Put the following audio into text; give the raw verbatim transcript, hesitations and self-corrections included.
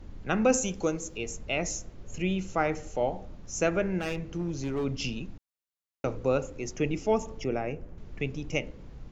Number sequence is S three five four seven nine two zero G. Date of birth is twenty-fourth July twenty ten.